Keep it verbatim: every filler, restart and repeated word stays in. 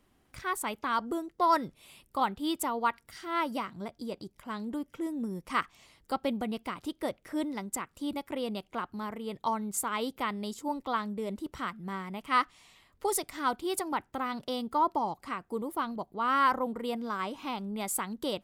ค่าสายตาเบื้องต้นก่อนที่จะวัดค่าอย่างละเอียดอีกครั้งด้วยเครื่องมือค่ะก็เป็นบรรยากาศที่เกิดขึ้นหลังจากที่นักเรียนเนี่ยกลับมาเรียนออนไซต์กันในช่วงกลางเดือนที่ผ่านมานะคะผู้สื่อข่าวที่จังหวัดตรังเองก็บอกค่ะคุณผู้ฟังบอกว่าโรงเรียนหลายแห่งเนี่ยสังเกต